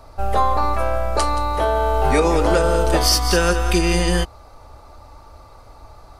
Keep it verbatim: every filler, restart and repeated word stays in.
Your love is stuck in